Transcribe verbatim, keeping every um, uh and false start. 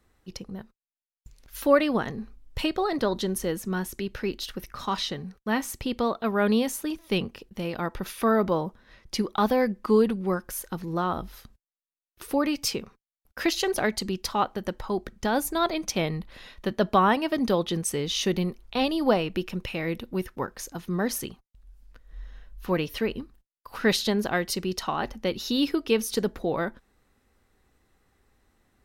eating them. forty-one. Papal indulgences must be preached with caution, lest people erroneously think they are preferable to other good works of love. forty-two. Christians are to be taught that the Pope does not intend that the buying of indulgences should in any way be compared with works of mercy. forty-three. Christians are to be taught that he who gives to the poor